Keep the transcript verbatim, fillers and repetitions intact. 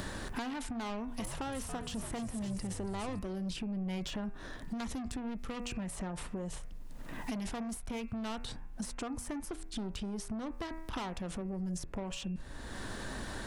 I have now, as far as such a sentiment is allowable in human nature, nothing to reproach myself with. And if I mistake not, a strong sense of duty is no bad part of a woman's portion.